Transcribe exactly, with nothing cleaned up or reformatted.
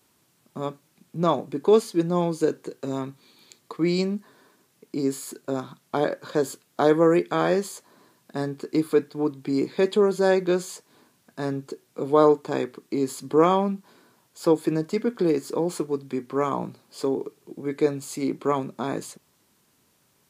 Uh, no, because we know that um, queen is uh, has ivory eyes, and if it would be heterozygous and wild type is brown, so phenotypically it also would be brown, so we can see brown eyes.